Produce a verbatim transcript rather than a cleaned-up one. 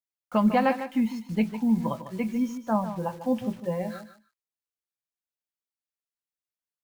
Quand Galactus découvre l'existence de la Contre-Terre,